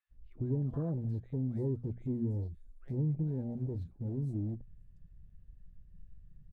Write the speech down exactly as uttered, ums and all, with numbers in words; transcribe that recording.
He went on in the same way for three years, going to the end of growing weed.